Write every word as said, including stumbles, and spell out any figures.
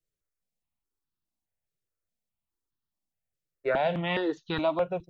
यार मैं इसके अलावा तो